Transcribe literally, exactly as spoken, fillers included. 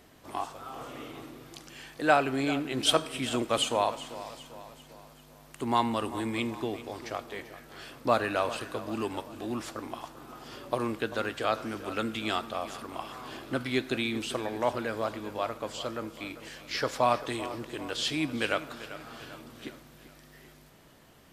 इलालमीन इन सब चीज़ों का स्वाब तमाम मरहूमीन को पहुँचाते हैं। बारिला उसे कबूल व मकबूल फरमा और उनके दर्जात में बुलंदियाँ अता फरमा। नबी करीम सल्लल्लाहु अलैहि वबारक वसल्लम की शफातें उनके नसीब में रख।